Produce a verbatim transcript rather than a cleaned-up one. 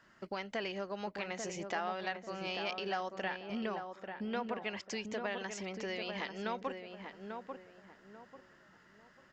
Cuenta le dijo como que necesitaba hablar con ella y la otra no, no porque no estuviste para el nacimiento de mi hija, no porque